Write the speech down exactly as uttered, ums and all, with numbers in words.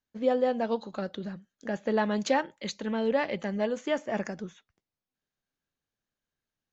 Erdialdean dago kokatuta, Gaztela-Mantxa, Extremadura eta Andaluzia zeharkatuz.